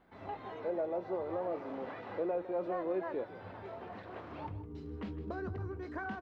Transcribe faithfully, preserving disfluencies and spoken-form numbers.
Έλα, Λάζο, έλα μαζί μου. Έλα, χρειάζομαι βοήθεια.